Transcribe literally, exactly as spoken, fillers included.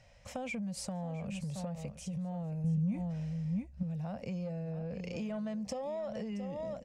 Enfin, je me sens, enfin, je, me je me sens, sens effectivement, effectivement euh, nue, euh, nue, voilà, et, euh, et, et en même temps, en même temps euh,